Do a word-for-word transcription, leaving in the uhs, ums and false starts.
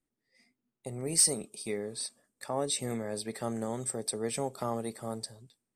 In recent years, College Humor has become known for its original comedy content.